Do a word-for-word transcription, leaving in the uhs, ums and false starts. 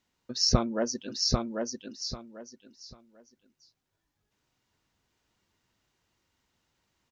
Sun residents, Sun residents, Sun residents, Sun residents.